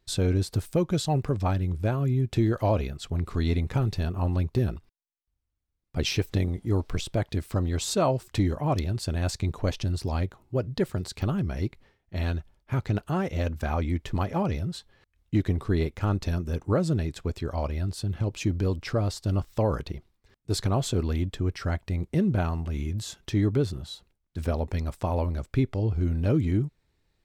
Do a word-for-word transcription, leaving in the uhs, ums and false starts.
episode is to focus on providing value to your audience when creating content on LinkedIn. By shifting your perspective from yourself to your audience and asking questions like, what difference can I make? And how can I add value to my audience? You can create content that resonates with your audience and helps you build trust and authority. This can also lead to attracting inbound leads to your business, developing a following of people who know you,